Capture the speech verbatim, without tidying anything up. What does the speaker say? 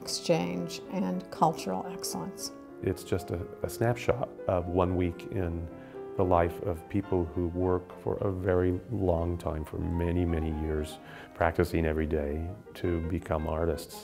exchange and cultural excellence. It's just a, a snapshot of one week in the life of people who work for a very long time, for many, many years, practicing every day to become artists.